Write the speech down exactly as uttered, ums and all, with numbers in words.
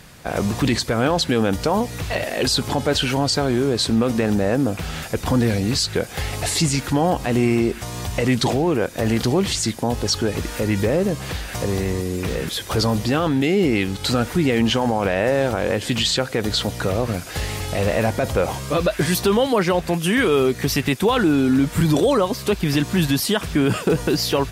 a beaucoup d'expérience, mais en même temps, elle se prend pas toujours en sérieux, elle se moque d'elle-même, elle prend des risques. Physiquement, elle est, elle est drôle, elle est drôle physiquement parce qu'elle elle est belle, elle, est, elle se présente bien, mais tout d'un coup, il y a une jambe en l'air, elle, elle fait du cirque avec son corps, elle, elle a pas peur. Ah bah justement, moi j'ai entendu euh, que c'était toi le, le plus drôle, hein, c'est toi qui faisais le plus de cirque euh, sur le